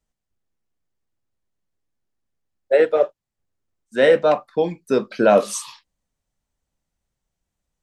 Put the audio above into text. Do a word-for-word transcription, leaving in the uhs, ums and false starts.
Selber, selber Punkteplatz.